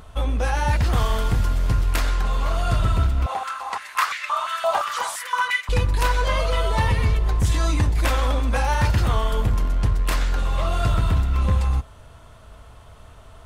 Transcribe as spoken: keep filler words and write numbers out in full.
I'm back home. Just wanna keep calling your name until you come back home.